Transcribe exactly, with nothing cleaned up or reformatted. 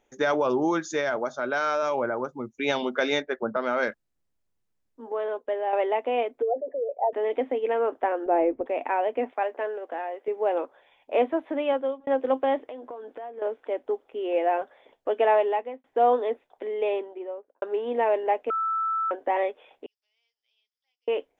de agua dulce, agua salada o el agua es muy fría, muy caliente? Cuéntame a ver. Bueno, pues la verdad que tú vas a tener que seguir anotando ahí, porque a ver que faltan lugares. Decir, bueno, esos ríos tú, tú lo puedes encontrar los que tú quieras, porque la verdad que son espléndidos. A mí la verdad que me encantan. Y que